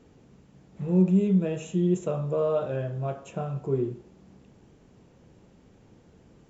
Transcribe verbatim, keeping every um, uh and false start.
Mugi Meshi Sambar and Makchang Gui